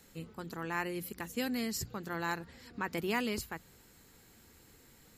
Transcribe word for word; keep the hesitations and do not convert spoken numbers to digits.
controlar edificaciones, controlar materiales.